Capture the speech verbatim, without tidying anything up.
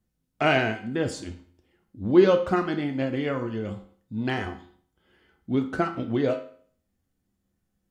And listen, we're coming in that area now. We're coming, we're